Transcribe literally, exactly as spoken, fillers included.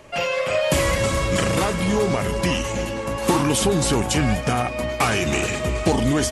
Radio Martí, por los once ochenta A M, por nuestra